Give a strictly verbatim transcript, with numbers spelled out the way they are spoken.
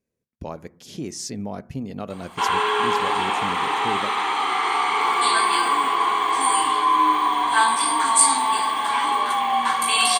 by the kiss, in my opinion. I don't know if this is what you were trying to get through, but